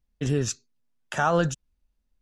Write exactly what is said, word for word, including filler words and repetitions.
his college